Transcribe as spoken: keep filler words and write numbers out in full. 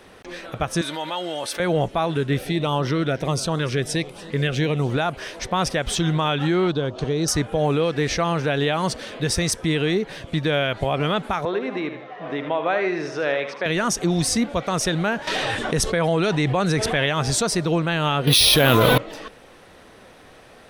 À partir du moment où on se fait, où on parle de défis, d'enjeux, de la transition énergétique, énergie renouvelable, je pense qu'il y a absolument lieu de créer ces ponts-là, d'échanges, d'alliances, de s'inspirer, puis de probablement parler des, des mauvaises expériences et aussi potentiellement, espérons-le, des bonnes expériences. Et ça, c'est drôlement enrichissant, là.